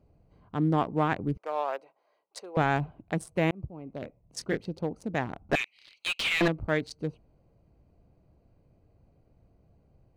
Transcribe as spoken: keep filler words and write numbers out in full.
I'm not right with God, to a, a standpoint that Scripture talks about, that you can approach the